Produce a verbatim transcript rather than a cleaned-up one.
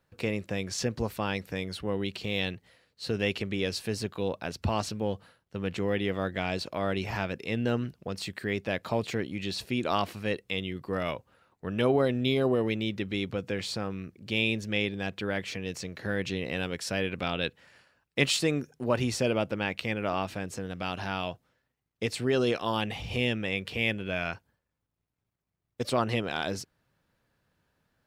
getting things, simplifying things where we can so they can be as physical as possible. The majority of our guys already have it in them. Once you create that culture, you just feed off of it and you grow. We're nowhere near where we need to be, but there's some gains made in that direction. It's encouraging, and I'm excited about it. Interesting what he said about the Matt Canada offense and about how it's really on him and Canada. It's on him as